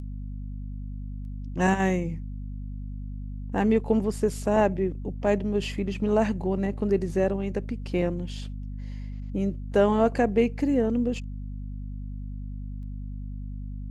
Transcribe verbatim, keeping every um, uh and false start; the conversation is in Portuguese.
Ai, amigo, como você sabe, o pai dos meus filhos me largou, né, quando eles eram ainda pequenos. Então eu acabei criando meus